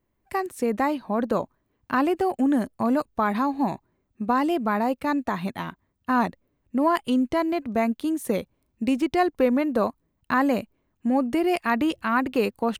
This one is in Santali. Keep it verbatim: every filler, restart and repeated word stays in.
ᱠᱟᱱ ᱥᱮᱫᱟᱭ ᱦᱚᱲᱫᱚ ᱟᱞᱮᱫᱚ ᱩᱱᱟᱹᱜ ᱚᱞᱚᱜ ᱯᱟᱲᱦᱟᱣ ᱦᱚᱸ ᱵᱟᱞᱮ ᱵᱟᱲᱟᱭ ᱠᱟᱱ ᱛᱟᱦᱮᱸᱫᱼᱟ ᱟᱨ ᱱᱚᱣᱟ ᱤᱱᱴᱟᱨᱱᱮᱴ ᱵᱮᱝᱠᱤᱝ ᱥᱮ ᱰᱤᱡᱤᱴᱟᱞ ᱯᱮᱢᱮᱱᱴ ᱫᱚ ᱟᱞᱮ ᱢᱚᱫᱽᱫᱷᱮᱨᱮ ᱟᱹᱰᱤ ᱟᱸᱴ ᱜᱮ ᱠᱚᱥᱴᱚ